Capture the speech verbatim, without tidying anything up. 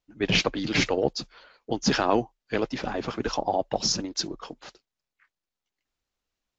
wieder stabil steht und sich auch relativ einfach wieder kann anpassen in Zukunft.